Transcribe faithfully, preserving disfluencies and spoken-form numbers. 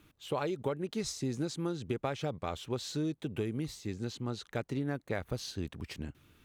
سۄ آیہِ گۄڈٕنِکِس سیزنس منٛز بپاشا باسوَس سۭتۍ تہٕ دوٚیمِس سیزنس منٛز کترینہ کیفَس سۭتۍ وُچھنہٕ۔